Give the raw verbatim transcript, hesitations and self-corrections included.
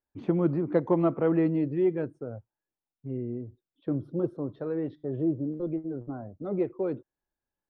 чему, в каком направлении двигаться и в чем смысл человеческой жизни, многие не знают. Многие ходят